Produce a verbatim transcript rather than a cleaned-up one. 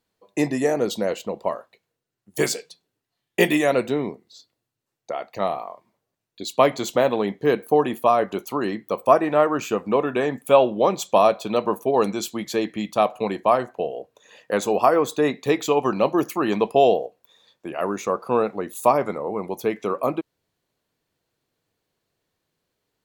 Indiana's national park. Visit indiana dunes dot com. Despite dismantling Pitt forty-five to three, the Fighting Irish of Notre Dame fell one spot to number four in this week's A P Top twenty-five poll, as Ohio State takes over number three in the poll. The Irish are currently five and oh and will take their undefeated